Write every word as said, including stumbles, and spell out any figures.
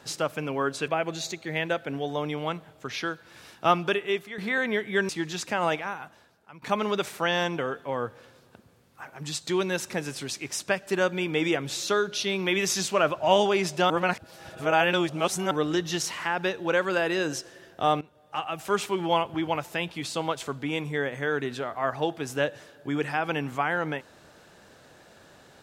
stuff in the Word. So, Bible, just stick your hand up and we'll loan you one for sure. Um, but if you're here and you're you're, you're just kind of like, ah, I'm coming with a friend, or or I'm just doing this because it's expected of me. Maybe I'm searching. Maybe this is what I've always done. But I don't know, most of the religious habit, whatever that is. Um, uh, first, we want we want to thank you so much for being here at Heritage. Our, our hope is that we would have an environment